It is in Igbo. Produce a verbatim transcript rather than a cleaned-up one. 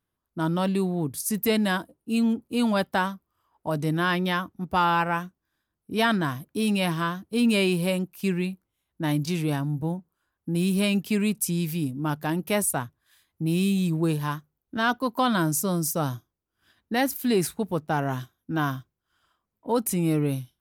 na Nollywood site na inweta ọdịnaya mpaghara yana inye ha inye ihe nkiri Naịjirịa mbụ na ihe nkiri T V maka nkesa na iyiwe ha. N'akụkọ na nso nso a, Netflix kwupụtara na o tinyere